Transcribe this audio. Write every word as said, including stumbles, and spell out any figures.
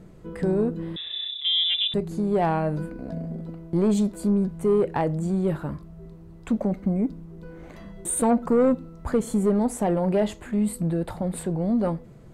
que ce qui a légitimité à dire tout contenu, sans que précisément ça l'engage plus de trente secondes.